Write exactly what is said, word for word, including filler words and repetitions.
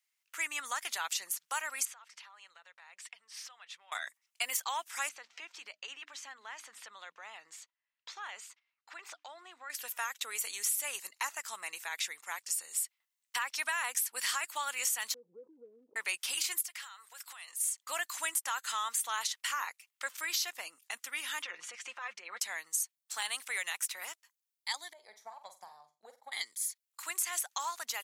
premium luggage options, buttery soft Italian leather bags, and so much more. And is all priced at fifty to eighty percent less than similar brands. Plus, Quince only works with factories that use safe and ethical manufacturing practices. Pack your bags with high-quality essentials for vacations to come with Quince. Go to quince.com slash pack for free shipping and three sixty-five day returns. Planning for your next trip? Elevate your travel style with Quince. Quince has all the jet